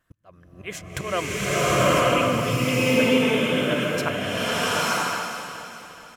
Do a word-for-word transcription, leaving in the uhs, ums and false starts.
तं निष्ठुरं